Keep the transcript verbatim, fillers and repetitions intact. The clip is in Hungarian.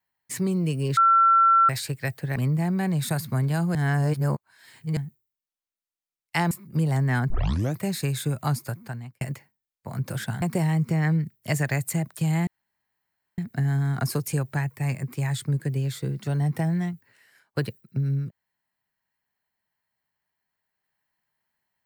Ez mindig is tessékre töre mindenben, és azt mondja, hogy jó, mi lenne a tökéletes, és ő azt adta neked pontosan. Tehát ez a receptje a szociopátiás működésű Jonathannek, hogy